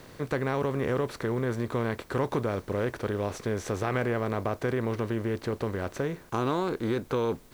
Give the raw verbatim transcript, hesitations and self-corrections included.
tak na úrovni Európskej únie vznikol nejaký Crocodile projekt, ktorý vlastne sa zameriava na batérie. Možno vy viete o tom viacej? Áno, je to